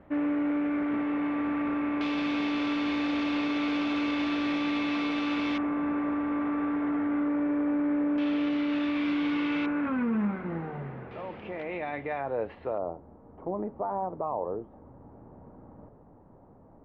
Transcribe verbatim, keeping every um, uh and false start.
Okay, I got us uh, twenty-five dollars